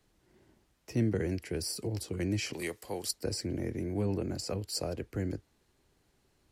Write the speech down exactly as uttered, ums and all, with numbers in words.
Timber interests also initially opposed designating wilderness outside the perimeter.